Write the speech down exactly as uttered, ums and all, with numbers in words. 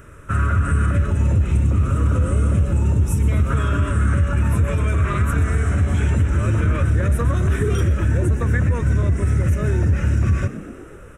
Ja som, ja som to vypol, no, počkaj, sorry.